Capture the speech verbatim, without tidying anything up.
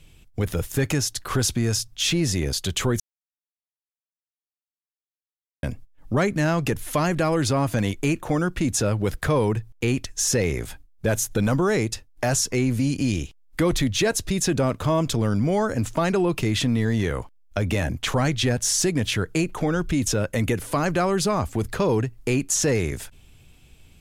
With the thickest, crispiest, cheesiest Detroit. Right now, get five dollars off any eight-corner pizza with code eight save. That's the number eight, S A V E. Go to jets pizza dot com to learn more and find a location near you. Again, try Jet's signature eight-corner pizza and get five dollars off with code eight save.